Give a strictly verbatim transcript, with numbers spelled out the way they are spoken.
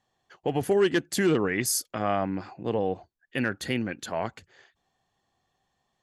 Well, before we get to the race, um, little entertainment talk.